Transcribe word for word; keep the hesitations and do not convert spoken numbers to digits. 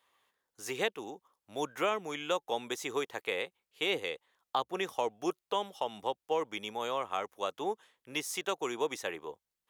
যিহেতু মুদ্ৰাৰ মূল্য কম-বেছি হৈ থাকে, সেয়েহে আপুনি সৰ্বোত্তম সম্ভৱপৰ বিনিময়ৰ হাৰ পোৱাটো নিশ্চিত কৰিব বিচাৰিব।